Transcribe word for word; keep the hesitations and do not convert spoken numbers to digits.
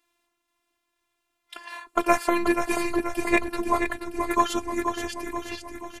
But I find it difficult to get to one because of your